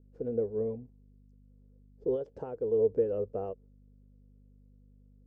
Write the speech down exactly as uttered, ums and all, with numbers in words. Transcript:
in the room. So let's talk a little bit about